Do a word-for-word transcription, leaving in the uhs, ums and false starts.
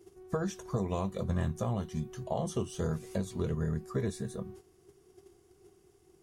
first prologue of an anthology to also serve as literary criticism.